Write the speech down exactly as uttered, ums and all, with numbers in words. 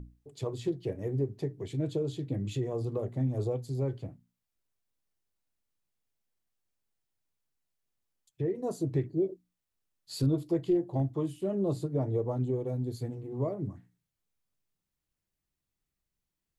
çalışırken, evde tek başına çalışırken, bir şey hazırlarken, yazar çizerken. Şey nasıl peki? Sınıftaki kompozisyon nasıl? Yani yabancı öğrenci senin gibi var mı?